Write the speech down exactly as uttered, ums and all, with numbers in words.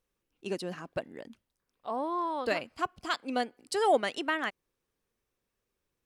一个就是他本人。哦，对他他你们就是我们一般来